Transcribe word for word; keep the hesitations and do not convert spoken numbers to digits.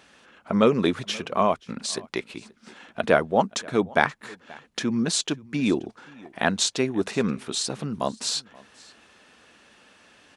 I'm only Richard Arden, said Dickie, and I want to go back to Mister Beale and stay with him for seven months.